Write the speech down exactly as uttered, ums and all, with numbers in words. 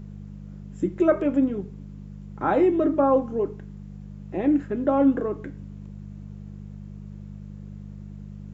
Cyclop Avenue, I Mirbaud Road, and Hendon Road.